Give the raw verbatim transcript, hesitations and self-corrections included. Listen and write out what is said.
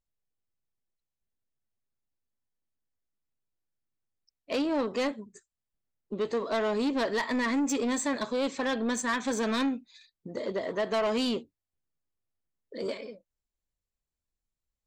ايوه بجد، بتبقى رهيبة. لا انا عندي مثلا اخويا يتفرج مثلا، عارفة زنان؟ ده ده, ده, ده رهيب.